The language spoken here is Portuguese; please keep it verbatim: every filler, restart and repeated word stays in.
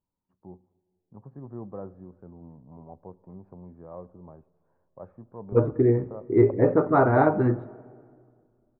Tipo, não consigo ver o Brasil sendo um- uma potência mundial e tudo mais. Eu acho que o problema Pode crer. está E- tá Essa mais no parada, Ocidente.